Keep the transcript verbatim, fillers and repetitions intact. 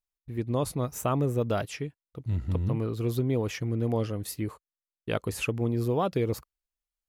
відносно саме задачі. Тобто, угу. тобто ми зрозуміло, що ми не можемо всіх якось шаблонізувати і розказати,